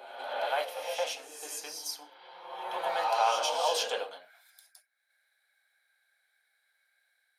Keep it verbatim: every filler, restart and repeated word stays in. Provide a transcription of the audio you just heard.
Reicht von Fashion bis hin zu dokumentarischen Ausstellungen.